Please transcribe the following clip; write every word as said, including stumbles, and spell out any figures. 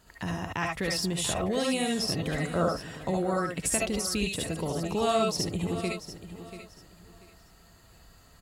uh, actress Michelle Williams, and during her award acceptance speech at the Golden Globes, and you know, we could